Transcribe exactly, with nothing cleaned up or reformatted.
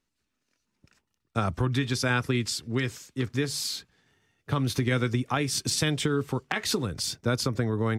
uh, prodigious athletes with, if this comes together, the ICE Center for Excellence. That's something we're going